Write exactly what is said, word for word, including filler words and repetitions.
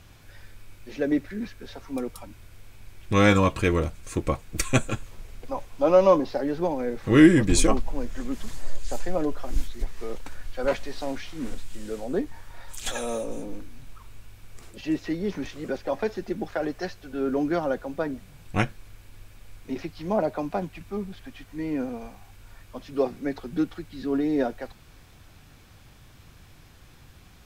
Je la mets plus parce que ça fout mal au crâne. Ouais, non, après, voilà, faut pas. non, non, non, non, mais sérieusement. Faut, oui, oui, bien sûr. Avec le Bluetooth, ça fait mal au crâne. C'est-à-dire que j'avais acheté ça en Chine, ce qu'ils demandaient. Euh, j'ai essayé, je me suis dit, parce qu'en fait, c'était pour faire les tests de longueur à la campagne. Ouais. Mais effectivement, à la campagne, tu peux, parce que tu te mets. Euh, quand tu dois mettre deux trucs isolés à quatre